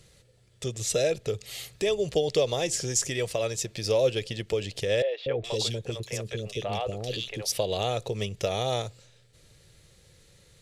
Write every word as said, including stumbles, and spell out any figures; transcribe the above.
Tudo certo? Tem algum ponto a mais que vocês queriam falar nesse episódio aqui de podcast? É, alguma coisa que eu não tenha perguntado, que vocês queriam falar, comentar?